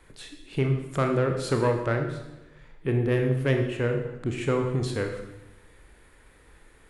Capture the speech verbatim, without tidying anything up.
him thunder several times and then venture to show himself.